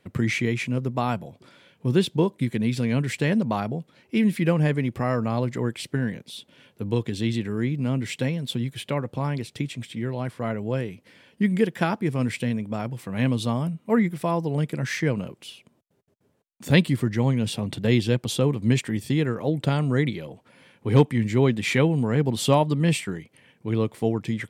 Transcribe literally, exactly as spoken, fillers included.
Appreciation of the Bible. With this book, you can easily understand the Bible, even if you don't have any prior knowledge or experience. The book is easy to read and understand, so you can start applying its teachings to your life right away. You can get a copy of Understanding the Bible from Amazon, or you can follow the link in our show notes. Thank you for joining us on today's episode of Mystery Theater Old Time Radio. We hope you enjoyed the show and were able to solve the mystery. We look forward to your